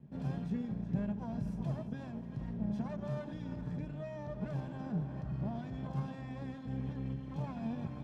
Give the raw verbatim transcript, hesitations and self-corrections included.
جيت أصطبر شرالي خرابنا